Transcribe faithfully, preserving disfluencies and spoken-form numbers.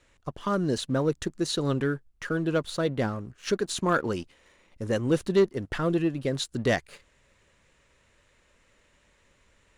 Upon this, Melek took the cylinder, turned it upside down, shook it smartly, and then lifted it and pounded it against the deck.